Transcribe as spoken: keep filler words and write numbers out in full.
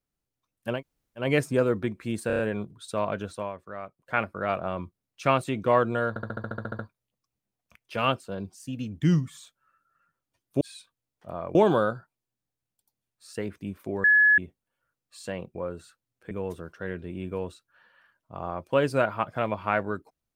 And I and I guess the other big piece I didn't saw I just saw I forgot kind of forgot um Chauncey Gardner Johnson, C D Deuce, uh, former safety for the Saint was Eagles or traded to Eagles. Uh, plays that kind of a hybrid